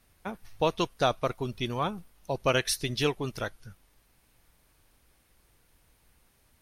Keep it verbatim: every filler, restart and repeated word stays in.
Pot optar per continuar o per extingir el contracte.